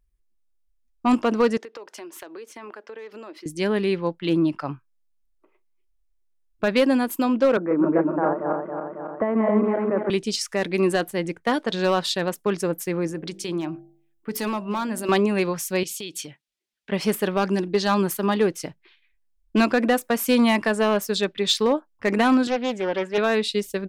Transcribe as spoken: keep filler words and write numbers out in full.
Он подводит итог тем событиям, которые вновь сделали его пленником. Победа над сном дорого ему досталась. Тайная немецкая политическая организация-диктатор, желавшая воспользоваться его изобретением, путем обмана заманила его в свои сети. Профессор Вагнер бежал на самолете. Но когда спасение, оказалось, уже пришло, когда он уже видел развивающуюся